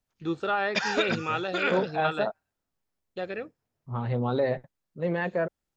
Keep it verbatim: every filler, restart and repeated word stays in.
दूसरा है कि ये हिमालय है या तो नहीं हिमालय? ऐसा, क्या करे हो? हाँ हिमालय है। नहीं मैं कह रहा